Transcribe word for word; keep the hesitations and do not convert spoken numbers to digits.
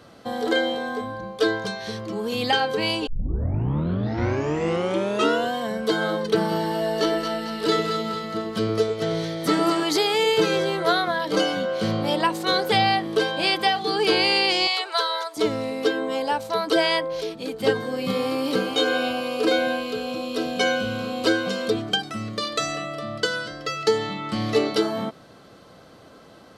Pourri la vie. Était brouillée.